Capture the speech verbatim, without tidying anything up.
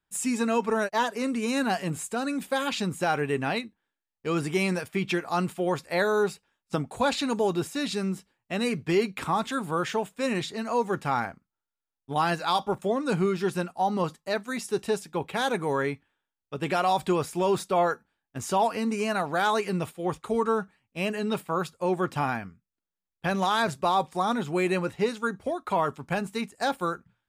Season opener at Indiana in stunning fashion Saturday night. It was a game that featured unforced errors, some questionable decisions, and a big controversial finish in overtime. The Lions outperformed the Hoosiers in almost every statistical category, but they got off to a slow start and saw Indiana rally in the fourth quarter and in the first overtime. Penn Live's Bob Flounders weighed in with his report card for Penn State's effort